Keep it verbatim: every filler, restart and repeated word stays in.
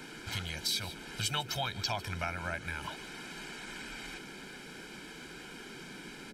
yet, so there's no point in talking about it right now.